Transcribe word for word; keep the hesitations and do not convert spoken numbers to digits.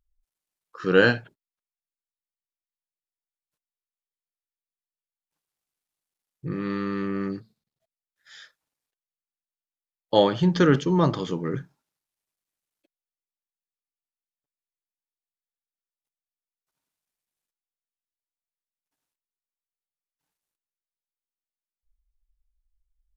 그래? 음, 어, 힌트를 좀만 더 줘볼래?